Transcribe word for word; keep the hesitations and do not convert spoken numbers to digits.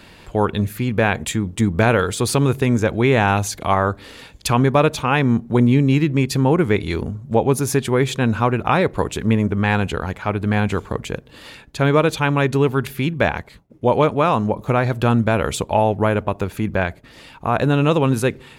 support and feedback to do better. So some of the things that we ask are, tell me about a time when you needed me to motivate you. What was the situation and how did I approach it? Meaning the manager, like how did the manager approach it? Tell me about a time when I delivered feedback. What went well and what could I have done better? So all write about the feedback. Uh, and then another one is like,